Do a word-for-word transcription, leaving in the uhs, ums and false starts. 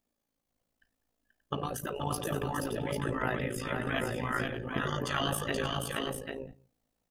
Amongst the most important reading varieties are red, orange, jealous, and jealous, and